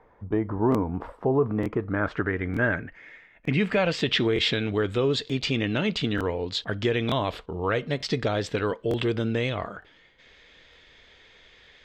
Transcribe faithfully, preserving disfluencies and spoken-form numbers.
big room full of naked masturbating men. And you've got a situation where those eighteen and nineteen year olds are getting off right next to guys that are older than they are.